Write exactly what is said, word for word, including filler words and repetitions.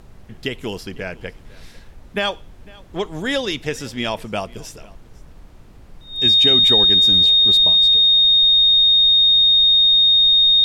Ridiculously bad pick. Now, what really pisses me off about this, though, is Joe Jorgensen's response to it.